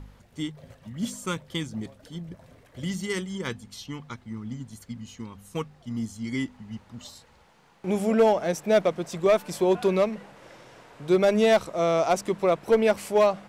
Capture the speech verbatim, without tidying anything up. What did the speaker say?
te huit cent quinze mètres cubes, plusieurs lits addiction avec un lit distribution en fonte qui mesurait huit pouces. Nous voulons un SNEP à Petit Goâve qui soit autonome, de manière euh, à ce que pour la première fois,